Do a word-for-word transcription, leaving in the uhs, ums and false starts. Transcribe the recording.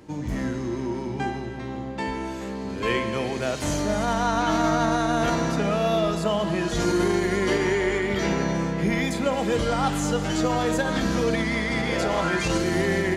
you. They know that Santa's on his way. He's loaded lots of toys and goodies on his sleigh.